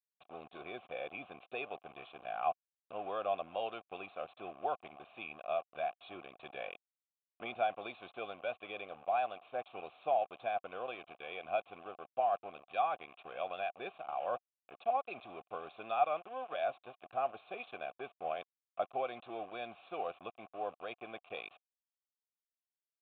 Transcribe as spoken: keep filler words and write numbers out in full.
wound to his head. He's in stable condition now. No word on a motive. Police are still working the scene of that shooting today. Meantime, police are still investigating a violent sexual assault which happened earlier today in Hudson River Park on a jogging trail, and at this hour, they're talking to a person not under arrest, just a conversation at this point, according to a Wynn source looking for a break in the case.